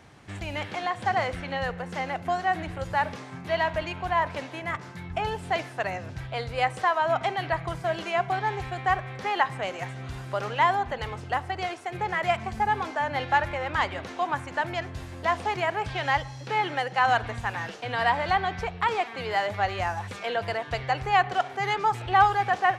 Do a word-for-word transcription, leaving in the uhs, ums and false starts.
Cine, en la sala de cine de U P C N podrán disfrutar de la película argentina Elsa y Fred. El día sábado, en el transcurso del día, podrán disfrutar de las ferias. Por un lado tenemos la Feria Bicentenaria, que estará montada en el Parque de Mayo, como así también la Feria Regional del Mercado Artesanal. En horas de la noche hay actividades variadas. En lo que respecta al teatro, tenemos la obra teatral